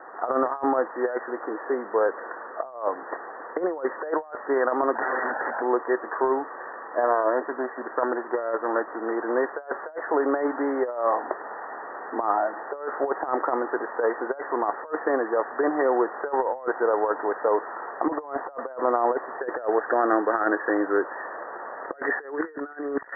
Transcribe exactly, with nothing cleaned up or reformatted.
I don't know how much you actually can see, but um, anyway, stay locked in. I'm going to go and take a look at the crew, and I'll introduce you to some of these guys and let you meet. And this that's actually maybe um, my third, fourth time coming to the station. It's actually my first interview. I've been here with several artists that I've worked with, so I'm going to go and stop babbling on, let you check out what's going on behind the scenes. But like I said, we're here at ninety